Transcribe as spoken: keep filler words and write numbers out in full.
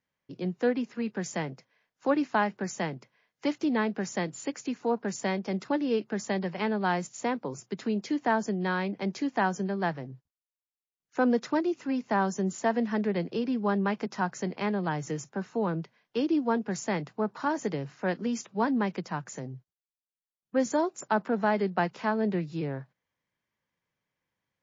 in thirty-three percent, forty-five percent, fifty-nine percent, sixty-four percent and twenty-eight percent of analyzed samples between two thousand nine and two thousand eleven. From the twenty-three thousand seven hundred eighty-one mycotoxin analyses performed, eighty-one percent were positive for at least one mycotoxin. Results are provided by calendar year.